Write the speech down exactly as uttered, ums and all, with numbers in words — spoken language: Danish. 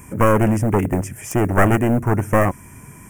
Hvad er det ligesom, der identificerer? Du var lidt inde på det før.